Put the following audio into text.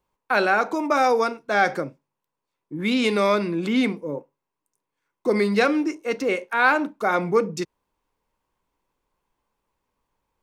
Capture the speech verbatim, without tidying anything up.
ala ko mbawanɗa kam, wi noon lim o, komi jamdi ete an ka boddi.